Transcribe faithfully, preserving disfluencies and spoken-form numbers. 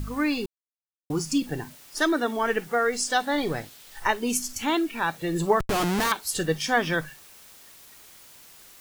Green was deep enough. Some of them wanted to bury stuff anyway. At least ten captains worked on maps to the treasure